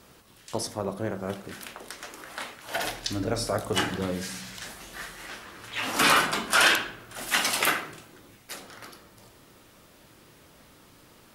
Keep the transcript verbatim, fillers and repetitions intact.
قصف على قيرة عكو، مدرسة عكو الإبتدائية.